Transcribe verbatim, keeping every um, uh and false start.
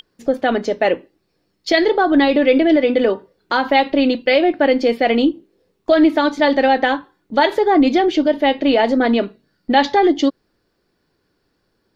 తీసుకొస్తామని చెప్పారు. చంద్రబాబు నాయుడు రెండు వేల రెండులో ఆ ఫ్యాక్టరీని ప్రైవేట్ పరం చేశారని, కొన్ని సంవత్సరాల తర్వాత వరుసగా నిజాం షుగర్ ఫ్యాక్టరీ యాజమాన్యం నష్టాలు చూ